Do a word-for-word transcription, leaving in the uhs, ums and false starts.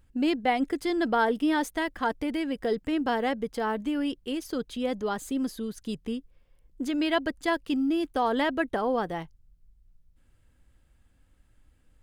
में बैंक च नाबालगें आस्तै खाते दे विकल्पें बारै बिचारदे होई एह् सोचियै दुआसी मसूस कीती जे मेरा बच्चा किन्ने तौले बड्डा होआ दा ऐ।